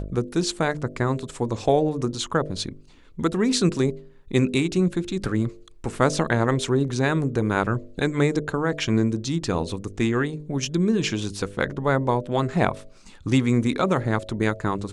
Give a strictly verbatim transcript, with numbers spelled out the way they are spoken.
that this fact accounted for the whole of the discrepancy. But recently, in eighteen fifty-three, Professor Adams re-examined the matter and made a correction in the details of the theory which diminishes its effect by about one half, leaving the other half to be accounted